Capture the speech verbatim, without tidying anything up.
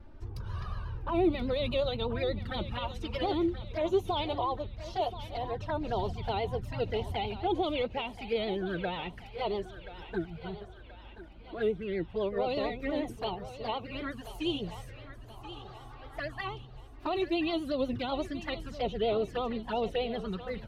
I remember you get like a weird kind of pass to get in. There's a sign of all the ships and their terminals, you guys. Let's see what they say. Don't tell me your pass to get in the back. That is. What do you think you're pull over up there? Princess, navigator of the seas. What says that? Funny thing is, it was in Galveston, Texas yesterday. I was filming, I was saying this on the pre